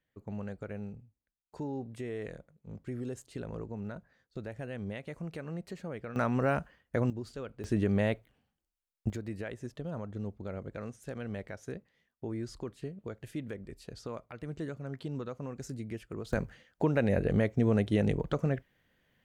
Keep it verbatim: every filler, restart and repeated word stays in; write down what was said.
এরকম মনে করেন খুব যে প্রিভিলেজ ছিলাম ওরকম না। সো দেখা যায় ম্যাক এখন কেন নিচ্ছে সবাই, কারণ আমরা এখন বুঝতে পারতেছি যে ম্যাক যদি যাই সিস্টেমে আমার জন্য উপকার হবে, কারণ স্যামের ম্যাক আছে, ও ইউজ করছে, ও একটা ফিডব্যাক দিচ্ছে। সো আলটিমেটলি যখন আমি কিনবো তখন ওর কাছে জিজ্ঞেস করবো স্যাম কোনটা নেওয়া যায়, ম্যাক নিবো না কি নিবো, তখন